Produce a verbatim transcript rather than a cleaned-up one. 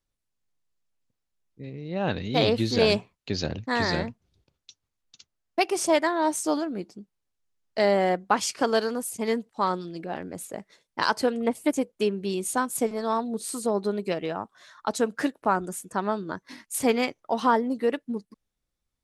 E, Yani iyi, güzel, Keyifli. güzel, güzel. Ha. Peki şeyden rahatsız olur muydun? Ee, başkalarının senin puanını görmesi. Ya atıyorum nefret ettiğin bir insan senin o an mutsuz olduğunu görüyor. Atıyorum kırk puandasın, tamam mı? Seni o halini görüp mutlu.